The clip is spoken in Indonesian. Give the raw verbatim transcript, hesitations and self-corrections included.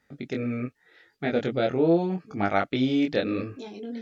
bikin metode baru, Kemarapi dan